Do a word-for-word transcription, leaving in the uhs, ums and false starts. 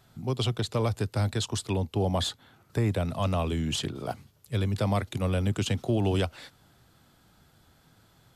Voitaisiin oikeastaan lähteä tähän keskusteluun, Tuomas, teidän analyysillä. Eli mitä markkinoille nykyisin kuuluu. Ja